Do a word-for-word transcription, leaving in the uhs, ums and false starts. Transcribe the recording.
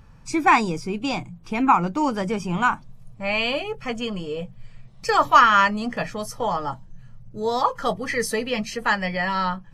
吃饭也随便，填饱了肚子就行了。哎，潘经理，这话您可说错了，我可不是随便吃饭的人啊。